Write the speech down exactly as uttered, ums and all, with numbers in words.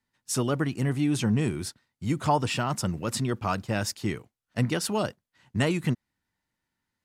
Celebrity interviews or news, you call the shots on what's in your podcast queue. And guess what? Now you can